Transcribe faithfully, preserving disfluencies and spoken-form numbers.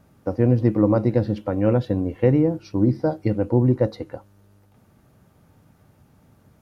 Relaciones diplomáticas españolas en Nigeria, Suiza y República Checa.